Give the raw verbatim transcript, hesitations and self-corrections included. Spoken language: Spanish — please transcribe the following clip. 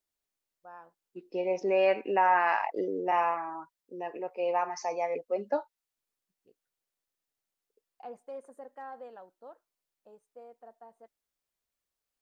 Wow. ¿Y quieres leer la, la, la- lo que va más allá del cuento? Este es acerca del autor. Este trata acerca